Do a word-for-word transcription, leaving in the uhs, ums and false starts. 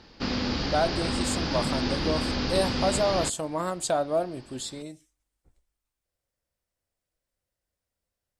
بعد یکیشون با خنده گفت اه حاج آقا شما هم شلوار می پوشید؟